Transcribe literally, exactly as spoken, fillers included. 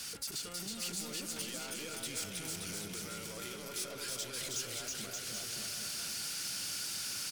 Ze zullen een nieuwtje voor je? Ja, relatief natuurlijk. We hebben al eerder wat veiligheidsregels gemaakt.